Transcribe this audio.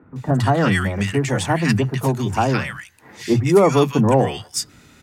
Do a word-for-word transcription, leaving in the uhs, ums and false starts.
Sometimes hiring managers are having difficulty hiring. If you have open roles,